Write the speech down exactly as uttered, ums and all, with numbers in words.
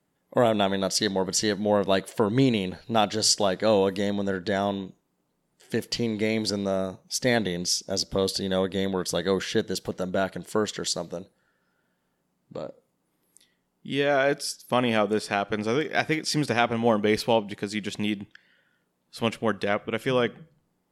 or I mean, not see it more, but see it more of like for meaning, not just like, oh, a game when they're down fifteen games in the standings, as opposed to, you know, a game where it's like, oh shit, this put them back in first or something. But yeah, it's funny how this happens. I think I think it seems to happen more in baseball because you just need so much more depth. But I feel like